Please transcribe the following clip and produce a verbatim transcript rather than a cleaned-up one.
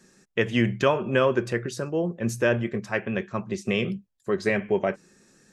If you don't know the ticker symbol, instead you can type in the company's name. For example, if I